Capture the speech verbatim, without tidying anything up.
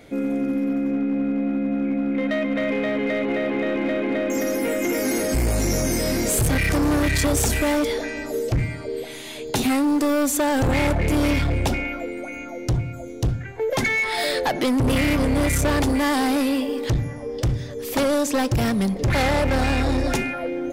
Just right, candles are ready. I've been needing this all night. Feels like I'm in heaven.